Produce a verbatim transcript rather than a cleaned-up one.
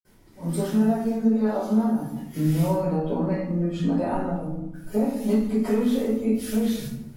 Und so schneller gehen sie wieder auseinander. Die Neue, der Torment, die Menschen, der andere. Okay? Nicht gekriegt, nicht gekriegt.